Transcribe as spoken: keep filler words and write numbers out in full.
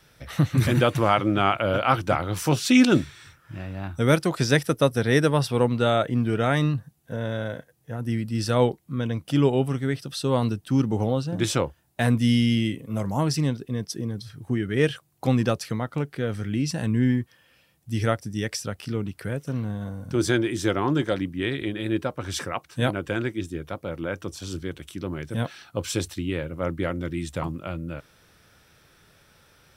En dat waren na uh, acht dagen fossielen. Ja, ja. Er werd ook gezegd dat dat de reden was waarom dat Indurain, uh, ja, die, die zou met een kilo overgewicht of zo aan de Tour begonnen zijn. Dus zo. En die, normaal gezien in het, in het, in het goede weer, kon die dat gemakkelijk uh, verliezen. En nu die raakte die extra kilo die kwijt. En, uh... Toen zijn de Iseran de Galibier in één etappe geschrapt. Ja. En uiteindelijk is die etappe herleid tot zesenveertig kilometer ja. op Sestriere, waar Bjarne Ries dan een... Uh,